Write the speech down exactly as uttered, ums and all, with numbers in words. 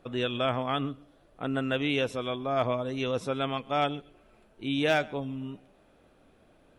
رضي الله عنه أن النبي صلى الله عليه وسلم قال إياكم